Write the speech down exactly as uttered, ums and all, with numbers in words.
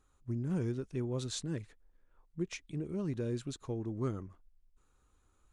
We know that there was a snake, which in early days was called a worm.